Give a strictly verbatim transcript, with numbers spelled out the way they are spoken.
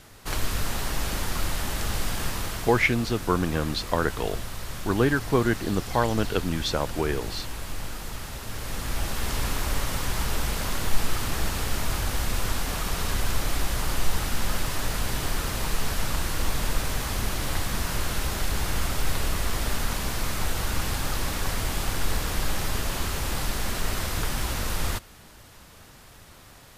Portions of Birmingham's article were later quoted in the Parliament of New South Wales.